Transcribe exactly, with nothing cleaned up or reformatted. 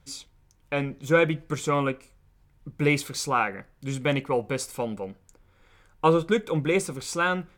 En zo heb ik persoonlijk Blaze verslagen. Dus daar ben ik wel best fan van. Als het lukt om Blaze te verslaan,